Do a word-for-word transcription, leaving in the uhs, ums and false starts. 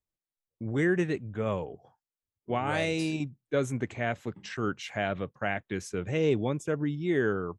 where did it go? Why right. doesn't the Catholic Church have a practice of, hey, once every year,